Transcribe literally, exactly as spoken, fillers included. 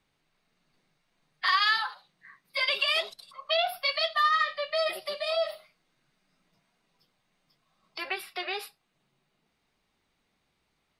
Ah! Sedikit! Tipis! Tipis ba? Tipis! Tipis! Tipis! Tipis!